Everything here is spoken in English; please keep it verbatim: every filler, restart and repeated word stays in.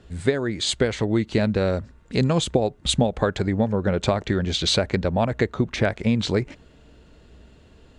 Very special weekend, uh, in no small, small part to the woman we're going to talk to here in just a second, uh, Monica Kupchak Ainsley.